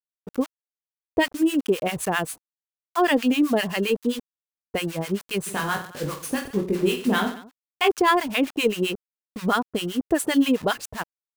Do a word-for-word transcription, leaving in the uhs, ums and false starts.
تکمیل کے احساس اور اگلے مرحلے کی تیاری کے ساتھ رخصت ہوتے دیکھنا ایچ آر ہیڈ کے لیے واقعی تسلی بخش تھا۔